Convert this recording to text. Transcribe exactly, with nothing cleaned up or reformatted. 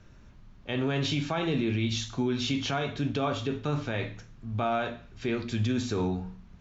And when she finally reached school, she tried to dodge the prefect but failed to do so.